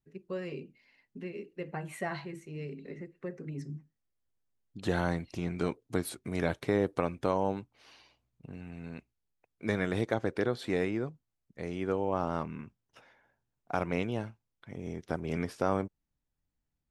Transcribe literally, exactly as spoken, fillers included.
tipo de, de, de paisajes y de ese tipo de turismo. Ya entiendo. Pues mira que de pronto mm, en el eje cafetero sí he ido. He ido a mm, Armenia. Eh, también he estado en